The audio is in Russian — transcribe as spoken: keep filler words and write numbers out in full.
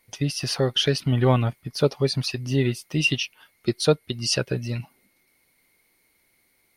двести сорок шесть миллионов пятьсот восемьдесят девять тысяч пятьсот пятьдесят один.